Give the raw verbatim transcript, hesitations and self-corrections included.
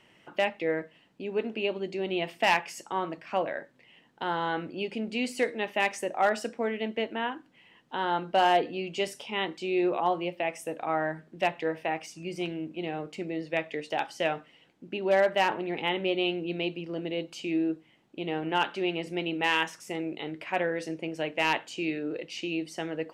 vector, you wouldn't be able to do any effects on the color. Um, you can do certain effects that are supported in bitmap, um, but you just can't do all the effects that are vector effects using, you know, Toon Boom's vector stuff. So beware of that when you're animating. You may be limited to, you know, not doing as many masks and, and cutters and things like that to achieve some of the